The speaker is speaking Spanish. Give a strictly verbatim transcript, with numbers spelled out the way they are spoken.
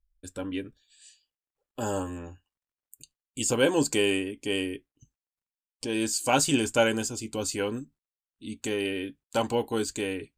están bien. Um, y sabemos que, que, que es fácil estar en esa situación y que tampoco es que